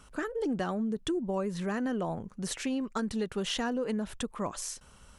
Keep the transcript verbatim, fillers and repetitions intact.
Scrambling down, the two boys ran along the stream until it was shallow enough to cross.